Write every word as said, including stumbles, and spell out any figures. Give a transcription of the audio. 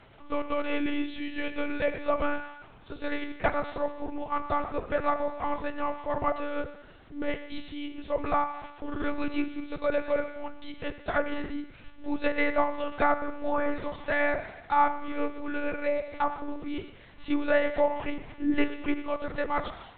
Donner les sujets de l'examen, ce serait une catastrophe pour nous en tant que pédagogues, enseignants, formateurs. Mais ici, nous sommes là pour revenir sur ce que les collègues ont dit et très bien dit. Vous aider dans un cadre moins austère à mieux vous le réapproprier. Si vous avez compris l'esprit de notre démarche,